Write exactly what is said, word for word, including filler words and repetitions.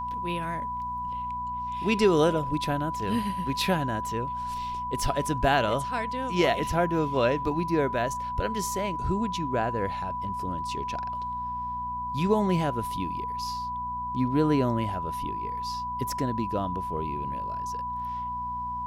we aren't. We do a little. We try not to. We try not to. It's it's a battle. It's hard to avoid. Yeah, it's hard to avoid, but we do our best. But I'm just saying, who would you rather have influence your child? You only have a few years. You really only have a few years. It's going to be gone before you even realize it.